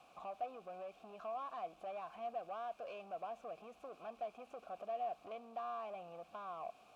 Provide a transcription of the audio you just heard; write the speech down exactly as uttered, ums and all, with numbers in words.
เขาไปอยู่บนเวทีเขาก็อาจจะอยากให้แบบว่าตัวเองแบบว่าสวยที่สุดมั่นใจที่สุดเขาจะได้แบบเล่นได้อะไรอย่างนี้หรือเปล่า